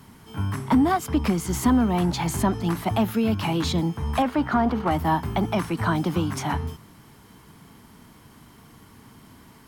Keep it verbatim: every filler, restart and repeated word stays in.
And that's because the summer range has something for every occasion, every kind of weather and every kind of eater.